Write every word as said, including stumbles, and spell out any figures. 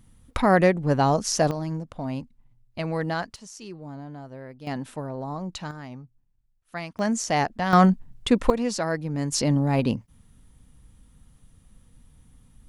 parted without settling the point, and were not to see one another again for a long time, Franklin sat down to put his arguments in writing.